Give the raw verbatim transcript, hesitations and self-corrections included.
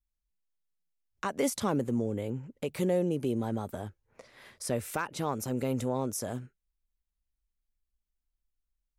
At this time of the morning, it can only be my mother, so fat chance I'm going to answer.